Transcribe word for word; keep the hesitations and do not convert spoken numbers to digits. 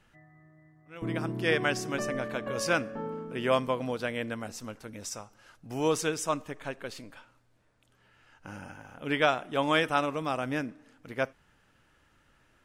오늘 우리가 함께 말씀을 생각할 것은 우리 요한복음 오 장에 있는 말씀을 통해서 무엇을 선택할 것인가. 아, 우리가 영어의 단어로 말하면 우리가